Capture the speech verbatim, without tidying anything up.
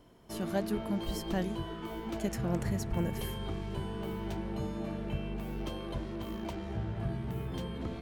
Sur Radio Campus Paris quatre-vingt-treize neuf.